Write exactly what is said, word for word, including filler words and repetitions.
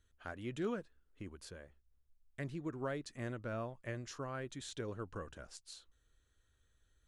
"How do you do it?" he would say. And he would write Annabelle and try to still her protests.